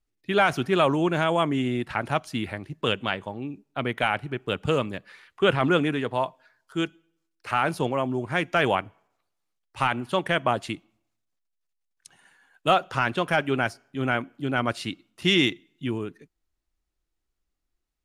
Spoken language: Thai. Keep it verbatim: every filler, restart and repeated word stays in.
ที่ล่าสุดที่เรารู้นะฮะว่ามีฐานทัพสี่แห่งที่เปิดใหม่ของอเมริกาที่ไปเปิดเพิ่มเนี่ยเพื่อทำเรื่องนี้โดยเฉพาะคือฐานส่งกำลังบำรุงให้ไต้หวันผ่านช่องแคบบาชิแล้วฐานช่องแคบยูนายูนายูนามาชิที่อยู่